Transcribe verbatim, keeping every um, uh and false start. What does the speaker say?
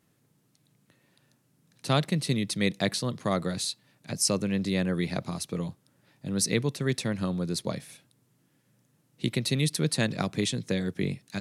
Todd continued to make excellent progress at Southern Indiana Rehab Hospital and was able to return home with his wife. He continues to attend outpatient therapy at